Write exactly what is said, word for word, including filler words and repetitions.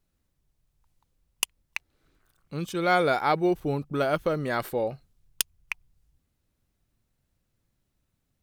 Ŋutsu la le abo ƒom kple eƒe miafɔ.